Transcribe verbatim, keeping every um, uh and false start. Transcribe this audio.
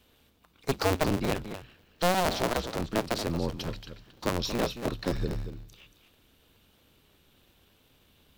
y comprendía todas las obras completas de Mozart, conocidas por Köchel.